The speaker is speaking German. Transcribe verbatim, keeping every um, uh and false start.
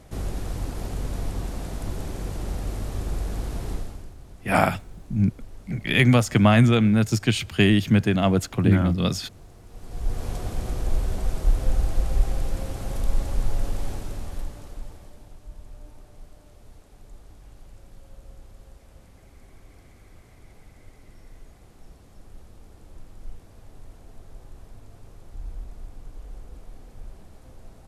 Ja, n irgendwas gemeinsam, 'n nettes Gespräch mit den Arbeitskollegen Ja. und so was.